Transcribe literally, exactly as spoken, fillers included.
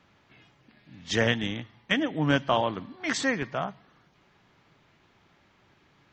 Jenny, ene ume tawal mixegita